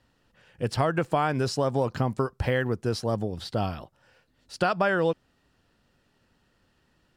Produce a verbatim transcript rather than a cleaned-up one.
It's hard to find this level of comfort paired with this level of style. Stop by your local